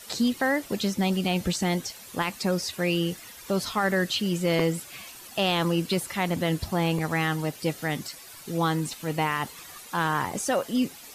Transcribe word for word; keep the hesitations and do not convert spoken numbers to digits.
kefir, which is ninety-nine percent lactose-free, those harder cheeses, and we've just kind of been playing around with different ones for that. Uh, so you